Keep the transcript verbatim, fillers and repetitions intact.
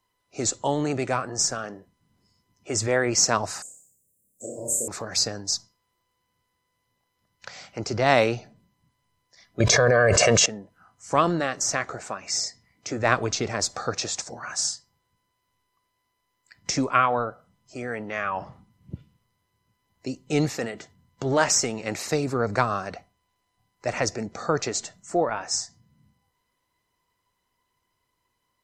His only begotten Son, His very self for our sins. And today, we turn our attention from that sacrifice to that which it has purchased for us, to our here and now, the infinite blessing and favor of God that has been purchased for us